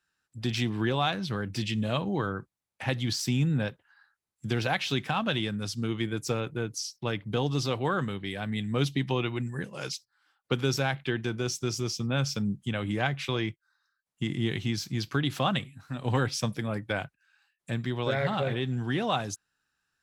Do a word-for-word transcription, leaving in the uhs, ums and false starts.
did you realize, or did you know, or had you seen that there's actually comedy in this movie that's a that's like billed as a horror movie? I mean, most people wouldn't realize, but this actor did this, this, this, and this, and you know, he actually he he's he's pretty funny or something like that. And people were exactly. like, huh, I didn't realize.